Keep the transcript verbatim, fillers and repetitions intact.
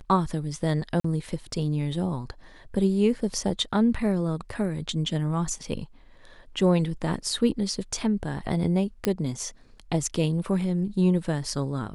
Arthur was then only fifteen years old, but a youth of such unparalleled courage and generosity, joined with that sweetness of temper and innate goodness, as gained for him universal love.